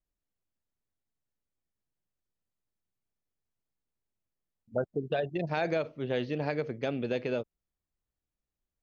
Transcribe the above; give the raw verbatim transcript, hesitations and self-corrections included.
بس مش عايزين حاجة مش عايزين حاجة في الجنب ده كده.